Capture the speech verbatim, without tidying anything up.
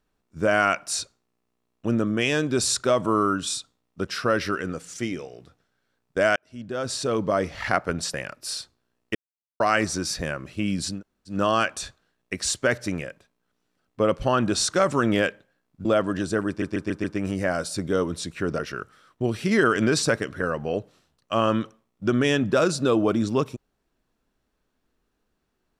that when the man discovers the treasure in the field, that he does so by happenstance. It surprises him. He's not expecting it. But upon discovering it, leverages everything, everything he has to go and secure that treasure. Well, here in this second parable, um, the man does know what he's looking